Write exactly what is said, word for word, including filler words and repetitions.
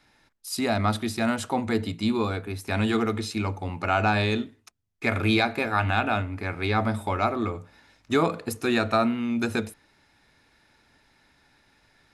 Sí, además Cristiano es competitivo. eh. Cristiano yo creo que si lo comprara él, querría que ganaran, querría mejorarlo. Yo estoy ya tan decepcionado